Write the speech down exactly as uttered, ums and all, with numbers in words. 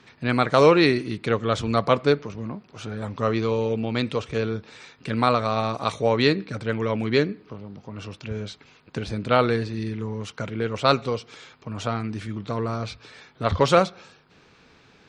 en el marcador y, y creo que la segunda parte, pues bueno, pues eh, aunque ha habido momentos que el, que el Málaga ha jugado bien, que ha triangulado muy bien, pues, con esos tres, tres centrales y los carrileros altos, pues nos han dificultado las, las cosas.